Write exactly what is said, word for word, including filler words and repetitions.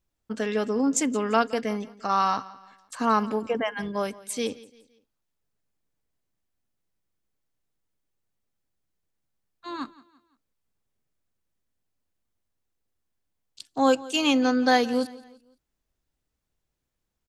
들려도 훔칫 놀라게 되니까 잘 안 보게 되는 거 있지? 응. 어, 있긴 있는데 요,